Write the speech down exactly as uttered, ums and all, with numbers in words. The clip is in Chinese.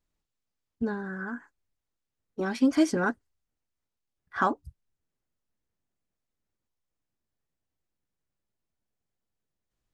那你要先开始吗？好，